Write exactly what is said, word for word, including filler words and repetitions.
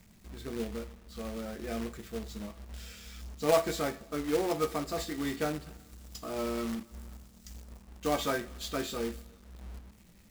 just a little bit. So uh, yeah, I'm looking forward to that. So like I say, hope you all have a fantastic weekend. Um, drive safe, stay safe.